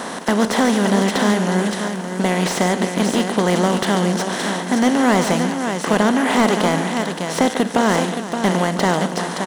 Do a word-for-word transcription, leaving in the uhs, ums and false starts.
"I will tell you another time, Ruth," Mary said in equally low tones, and then rising, put on her hat again, said goodbye, and went out.